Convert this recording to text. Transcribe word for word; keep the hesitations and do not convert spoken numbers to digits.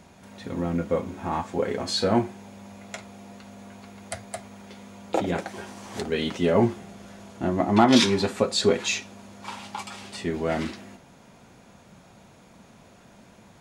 to around about halfway or so. Here, the radio. I'm, I'm having to use a foot switch to um,